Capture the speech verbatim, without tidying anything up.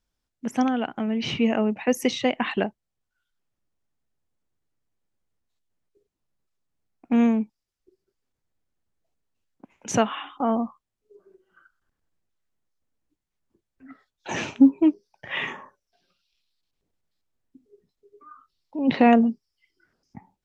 بس انا لا ماليش فيها قوي، بحس الشاي احلى. امم. صح اه. فعلا.